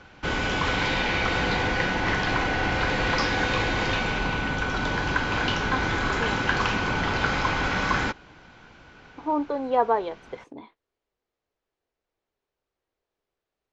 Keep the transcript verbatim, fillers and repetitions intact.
本当にやばいやつですね。